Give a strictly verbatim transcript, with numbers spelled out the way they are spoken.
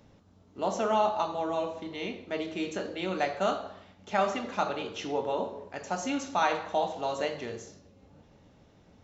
Loceryl amorolfine medicated nail lacquer, calcium carbonate chewable, and Tussils five cough lozenges.